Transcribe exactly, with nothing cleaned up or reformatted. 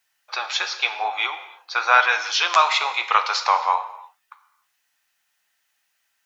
O tym wszystkim mówił, Cezary zżymał się i protestował.